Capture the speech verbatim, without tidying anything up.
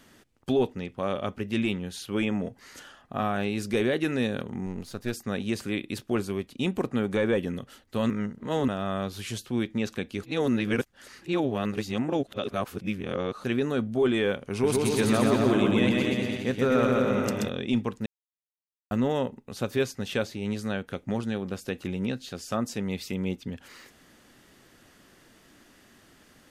плотный по определению своему. А из говядины, соответственно, если использовать импортную говядину, то он, он существует нескольких. И он и он кровяной более жесткий, более мягкий. Это импортный. Оно, соответственно, сейчас я не знаю, как можно его достать или нет. Сейчас с санкциями всеми этими.